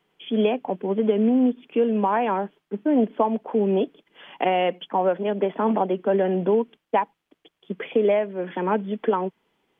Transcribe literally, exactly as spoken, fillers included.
filet composé de minuscules mailles, un, un peu une forme conique, euh, puis qu'on va venir descendre dans des colonnes d'eau qui captent, qui prélèvent vraiment du plancton.